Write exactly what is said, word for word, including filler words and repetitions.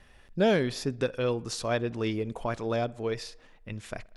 "No," said the Earl decidedly, in quite a loud voice. "In fact,